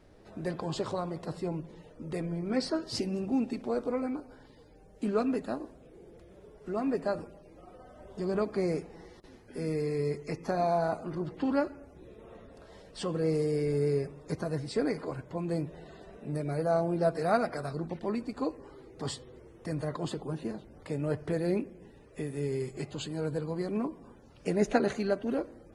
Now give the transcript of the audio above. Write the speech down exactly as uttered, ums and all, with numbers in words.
del Consejo de Administración de mi mesa sin ningún tipo de problema y lo han vetado. Lo han vetado. Yo creo que eh, esta ruptura sobre estas decisiones que corresponden de manera unilateral a cada grupo político, pues tendrá consecuencias que no esperen eh, de estos señores del Gobierno en esta legislatura